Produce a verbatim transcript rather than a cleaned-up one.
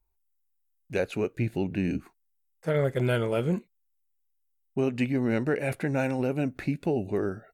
That's what people do. Kind of like a nine eleven? Well, do you remember after nine eleven, people were